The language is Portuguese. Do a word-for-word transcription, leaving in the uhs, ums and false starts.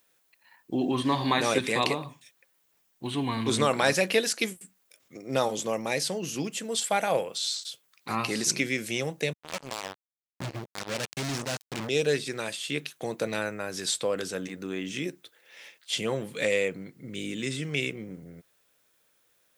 O- Os normais Não, que aí você tem aqui. fala, os humanos, Os no normais é caso. aqueles que. Não, os normais são os últimos faraós. Ah, Aqueles que sim. viviam um tempo. Agora, aqueles da primeira dinastia que conta na- nas histórias ali do Egito, tinham é, milhares de mi-